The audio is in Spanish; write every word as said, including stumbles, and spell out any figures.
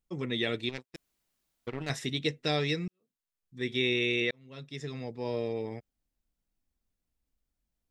Bueno, ya lo que iba a hacer por una serie que estaba viendo, de que un weón que dice como por